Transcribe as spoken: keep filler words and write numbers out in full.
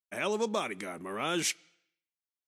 Hell of a bodyguard, Mirage.